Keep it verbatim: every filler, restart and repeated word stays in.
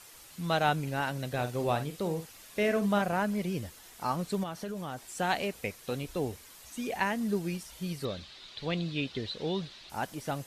Marami nga ang nagagawa nito pero marami rin ang sumasalungat sa epekto nito. Si Ann Louise Hizon, twenty-eight years old at isang